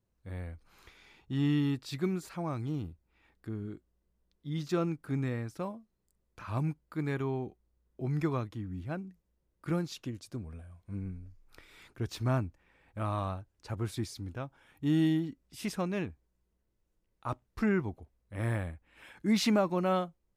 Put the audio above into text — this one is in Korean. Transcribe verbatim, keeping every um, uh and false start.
예. 이 지금 상황이 그 이전 근해에서 다음 근해로 옮겨가기 위한 그런 시기일지도 몰라요. 음. 그렇지만 아, 잡을 수 있습니다. 이 시선을 앞을 보고 예. 의심하거나